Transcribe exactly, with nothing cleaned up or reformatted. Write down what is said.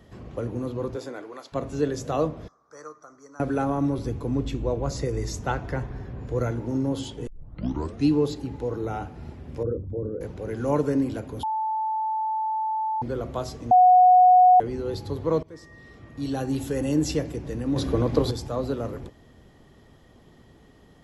o algunos brotes en algunas partes del estado, pero también hablábamos de cómo Chihuahua se destaca por algunos eh, motivos y por, la, por, por, eh, por el orden y la construcción de la paz en ha habido estos brotes y la diferencia que tenemos con otros estados de la República.